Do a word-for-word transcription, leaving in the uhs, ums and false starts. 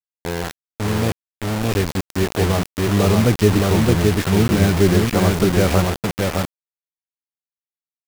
olan yıllarında gedik oldu gedik oldu yani böyle yaşamakta bir yaşamakta bir